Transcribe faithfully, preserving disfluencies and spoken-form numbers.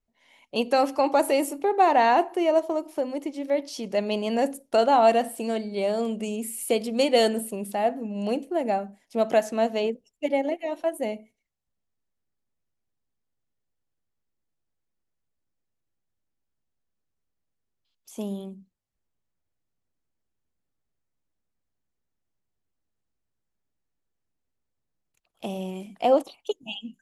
Então ficou um passeio super barato e ela falou que foi muito divertido. A menina toda hora assim olhando e se admirando, assim, sabe? Muito legal. De uma próxima vez seria legal fazer. Sim. É, é outro.